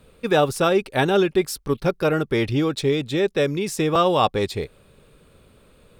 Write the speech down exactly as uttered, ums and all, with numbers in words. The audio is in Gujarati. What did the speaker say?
વ્યાવસાયિક એનાલિટિક્સ પૃથક્કરણ પેઢીઓ છે જે તેમની સેવાઓ આપે છે.